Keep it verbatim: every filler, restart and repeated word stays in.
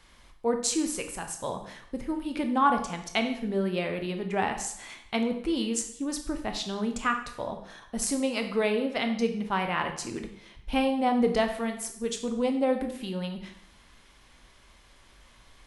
or too successful, with whom he could not attempt any familiarity of address, and with these he was professionally tactful, assuming a grave and dignified attitude, paying them the deference which would win their good feeling